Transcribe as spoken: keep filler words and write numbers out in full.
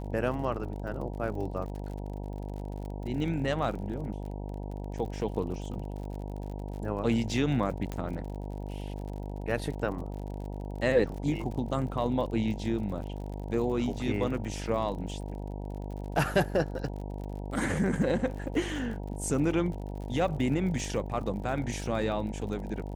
Berem vardı bir tane, o kayboldu artık. Benim ne var biliyor musun? Çok şok olursun. Ne var? Ayıcığım var bir tane. Gerçekten mi? Evet, çok ilkokuldan iyi. Kalma ayıcığım var. Ve o ayıcığı bana Büşra almıştı. Sanırım ya benim Büşra, pardon ben Büşra'yı almış olabilirim.